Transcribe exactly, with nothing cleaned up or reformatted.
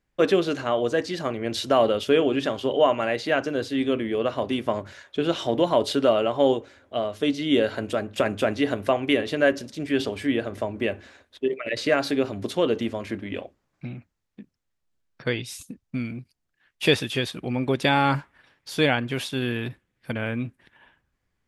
呃，就是它，我在机场里面吃到的，所以我就想说，哇，马来西亚真的是一个旅游的好地方，就是好多好吃的，然后呃，飞机也很转转转机很方便，现在进进去的手续也很方便，所以马来西亚是个很不错的地方去旅游。嗯，可以是，嗯，确实确实，我们国家虽然就是可能。